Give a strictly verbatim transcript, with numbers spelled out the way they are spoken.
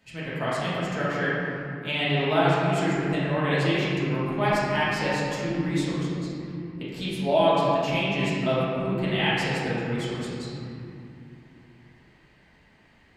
across infrastructure, and it allows users within an organization to request access to resources. It keeps logs of the changes of who can access those resources.